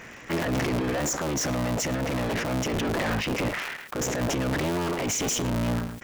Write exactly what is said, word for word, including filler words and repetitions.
Altri due vescovi sono menzionati nelle fonti geografiche, Costantino I e Sisinio.